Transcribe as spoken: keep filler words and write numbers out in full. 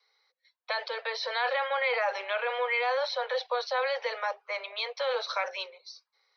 Tanto el personal remunerado y no remunerado son responsables del mantenimiento de los jardines.